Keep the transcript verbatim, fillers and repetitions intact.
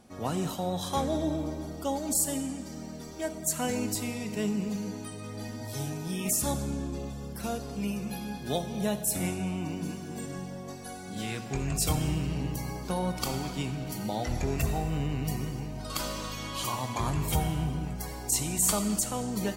為何口講聲一切注定，然而心卻念往日情。夜半中多討厭望半空，夏晚風似深秋一